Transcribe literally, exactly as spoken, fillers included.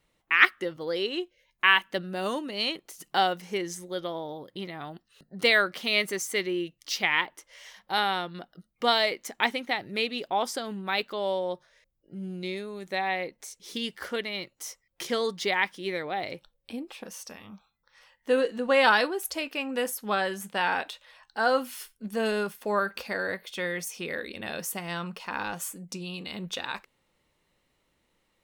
actively at the moment of his little, you know, their Kansas City chat. Um, but I think that maybe also Michael knew that he couldn't kill Jack either way. Interesting. The the way I was taking this was that of the four characters here, you know, Sam, Cass, Dean, and Jack,